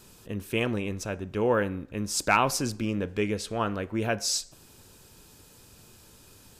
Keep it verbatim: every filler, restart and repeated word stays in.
and family inside the door, and, and spouses being the biggest one. Like we had,